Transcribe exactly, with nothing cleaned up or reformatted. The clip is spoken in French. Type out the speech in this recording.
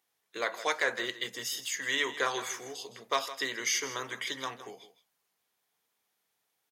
La Croix-Cadet était située au carrefour d'où partait le chemin de Clignancourt.